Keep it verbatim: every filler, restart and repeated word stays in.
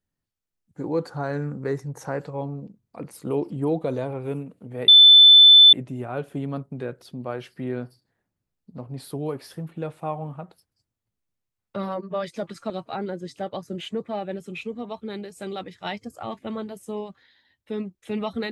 Beurteilen, welchen Zeitraum als Lo Yogalehrerin wäre ideal für jemanden, der zum Beispiel noch nicht so extrem viel Erfahrung hat? Ähm, boah, ich glaube, das kommt drauf an. Also ich glaube auch so ein Schnupper, wenn es so ein Schnupperwochenende ist, dann glaube ich, reicht das auch, wenn man das so für, ein- für ein Wochenende